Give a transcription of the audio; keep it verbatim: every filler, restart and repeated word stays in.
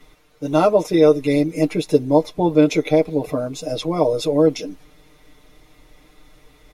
The novelty of the game interested multiple venture capital firms as well as Origin.